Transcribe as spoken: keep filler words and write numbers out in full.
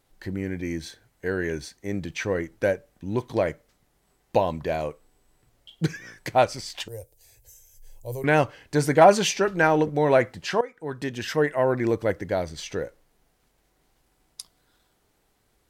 communities, areas in Detroit that look like bombed out Gaza Strip. Although now, does the Gaza Strip now look more like Detroit, or did Detroit already look like the Gaza Strip?